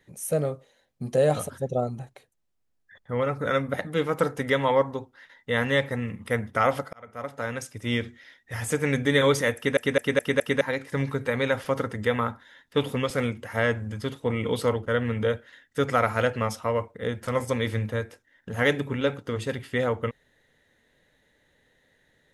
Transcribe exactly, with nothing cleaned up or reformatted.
الثانوي. انت ايه احسن فترة عندك؟ هو انا انا بحب فتره الجامعه برضه. يعني هي كان كانت تعرفك اتعرفت على ناس كتير. حسيت ان الدنيا وسعت كده كده كده كده كده، حاجات كتير ممكن تعملها في فتره الجامعه. تدخل مثلا الاتحاد، تدخل الاسر وكلام من ده، تطلع رحلات مع اصحابك، اه، تنظم ايفنتات. الحاجات دي كلها كنت بشارك فيها، وكان